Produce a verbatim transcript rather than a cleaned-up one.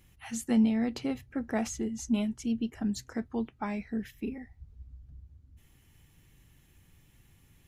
As the narrative progresses, Nancy becomes crippled by her fear.